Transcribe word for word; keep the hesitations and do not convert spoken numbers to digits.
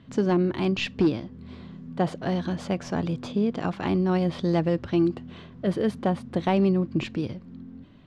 zusammen ein Spiel, das eure Sexualität auf ein neues Level bringt. Es ist das drei Minuten Spiel.